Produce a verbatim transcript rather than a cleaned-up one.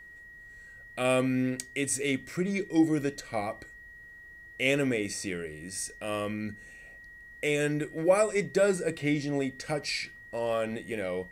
Um, it's a pretty over-the-top anime series, um, and while it does occasionally touch on, you know,